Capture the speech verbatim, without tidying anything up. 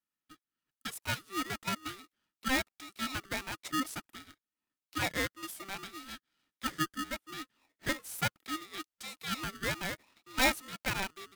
اس کا یہ مطلب نہیں کہ آپ ٹیکے لگوانا چھوڑ سکتے ہیں۔ کیا آپ نے سنا نہیں ہے کہ حکومت نے ہم سب کے لیے ٹیکے لگوانا لازمی قرار دے دیا؟